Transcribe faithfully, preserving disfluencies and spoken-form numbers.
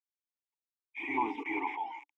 She was beautiful.